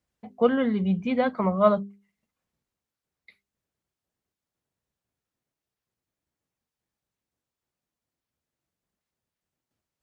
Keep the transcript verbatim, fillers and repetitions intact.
كل اللي بيدّيه ده كان غلط.